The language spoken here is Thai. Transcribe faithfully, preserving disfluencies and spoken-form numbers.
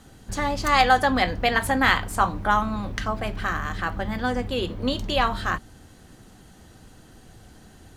ใช่ใช่เราจะเหมือนเป็นลักษณะส่องกล้องเข้าไปผ่าค่ะเพราะฉะนั้นเราจะกรีดนิดเดียวค่ะ